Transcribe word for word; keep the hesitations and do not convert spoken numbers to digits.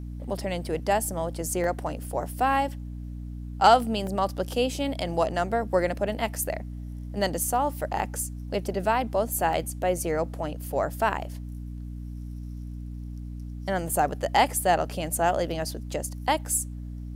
will turn into a decimal, which is zero point four five. Of means multiplication, and what number? We're going to put an x there. And then to solve for x, we have to divide both sides by zero point four five. And on the side with the x, that'll cancel out, leaving us with just x.